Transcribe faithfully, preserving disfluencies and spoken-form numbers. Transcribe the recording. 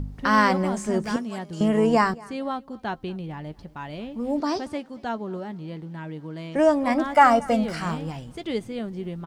อ่านหนังสือพิมพ์นี้หรือยังเซวากุตาเป็นนี่ได้เลยဖြစ်ပါတယ်รู้ไหมพระเซกุตาโบโลอันนี้เรื่องนารีကိုလည်းเรื่องนั้นกลายเป็นข่าวใหญ่စစ်တွေစေယုံကြီးတွေ